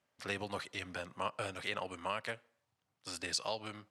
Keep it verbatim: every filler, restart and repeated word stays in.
label nog één, band ma uh, nog één album maken. Dat is deze album.